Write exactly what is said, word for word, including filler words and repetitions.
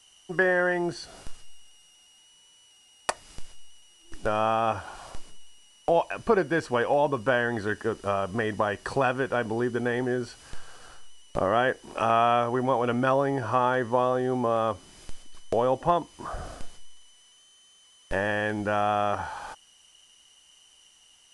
bearings, uh, all, put it this way, all the bearings are uh, made by Clevitt, I believe the name is. All right, uh, we went with a Melling high volume uh, oil pump, and uh,